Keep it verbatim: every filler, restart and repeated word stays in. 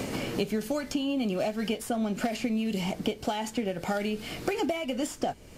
If you're fourteen and you ever get someone pressuring you to get plastered at a party, bring a bag of this stuff.